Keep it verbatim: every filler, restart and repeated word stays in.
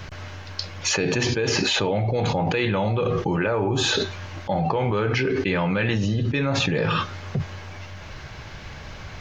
Cette espèce se rencontre en Thaïlande, au Laos, en Cambodge et en Malaisie péninsulaire.